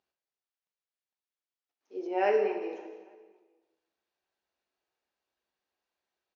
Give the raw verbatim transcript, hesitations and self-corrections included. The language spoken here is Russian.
идеальный мир